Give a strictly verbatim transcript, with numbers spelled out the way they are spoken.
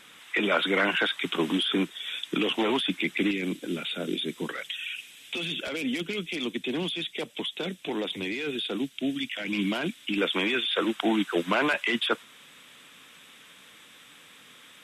en las granjas que producen los huevos y que crían las aves de corral. Entonces, a ver, yo creo que lo que tenemos es que apostar por las medidas de salud pública animal y las medidas de salud pública humana hechas